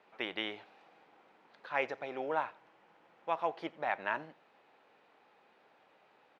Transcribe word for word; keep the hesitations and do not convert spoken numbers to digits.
ติดีใครจะไปรู้ล่ะว่าเขาคิดแบบนั้น